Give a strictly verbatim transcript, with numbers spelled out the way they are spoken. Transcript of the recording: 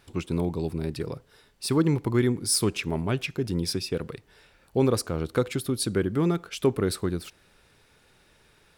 возбуждено уголовное дело. Сегодня мы поговорим с отчимом мальчика Денисой Сербой. Он расскажет, как чувствует себя ребенок, что происходит в